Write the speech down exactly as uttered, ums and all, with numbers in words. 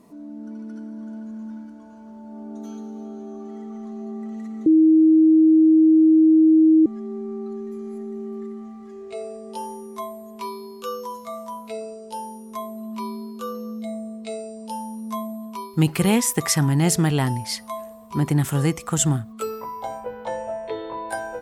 Μικρές δεξαμενές μελάνης με την Αφροδίτη Κοσμά.